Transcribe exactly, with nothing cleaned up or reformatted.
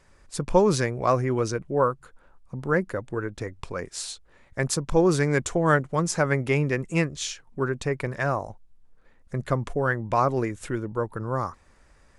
Supposing, while he was at work, a breakup were to take place, and supposing the torrent, once having gained an inch, were to take an ell, and come pouring bodily through the broken rock.